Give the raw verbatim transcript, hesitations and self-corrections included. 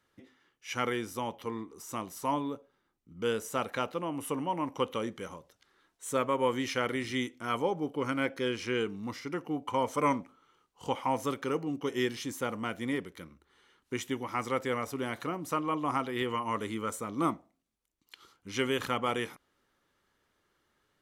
شر ذات السلسال به سرکتنا مسلمانان کتایی پهاد. سبب آوی شری جی اوابو که هنک جه مشرک و کافران خو حاضر کربون که ایرشی سر مدینه بکن. بشتی که حضرت رسول اکرم صلی الله علیه و آله و سلم جوی خبری